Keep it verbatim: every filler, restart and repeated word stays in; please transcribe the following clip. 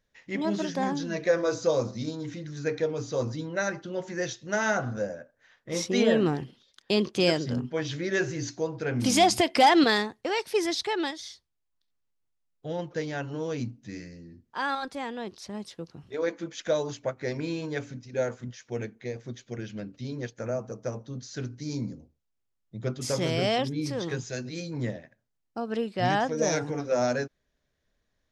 E É pus os miúdos verdade. na cama sozinho, filhos da cama sozinho, nada, e tu não fizeste nada. Sim, Entende? amor. Ainda por cima, Entendo. depois viras isso contra Fizeste mim a cama? Eu é que fiz as camas. ontem à noite. Ah, ontem à noite. Ai, desculpa. Eu é que fui buscá-los para a caminha, fui tirar, fui dispor, a, ca- fui dispor as mantinhas, tal, tal, tal, tudo certinho. Enquanto tu estavas a dormir, Certo. descansadinha. E eu te fui lá Obrigada. acordar.